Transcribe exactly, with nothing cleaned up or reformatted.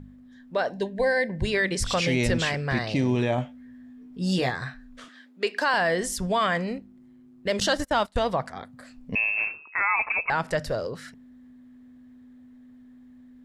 But the word weird is coming Strange, to my mind. Peculiar. Yeah. Because, one, them shut it off twelve o'clock. After twelve.